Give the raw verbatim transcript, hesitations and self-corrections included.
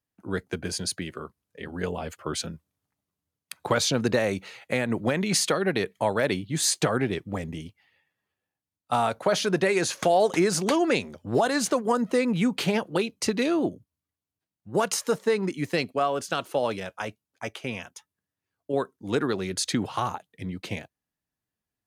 Rick the Business Beaver, a real live person. Question of the day, and Wendy started it already. You started it, Wendy. Uh, question of the day is, fall is looming. What is the one thing you can't wait to do? What's the thing that you think, well, it's not fall yet. I, I can't. Or literally, it's too hot and you can't.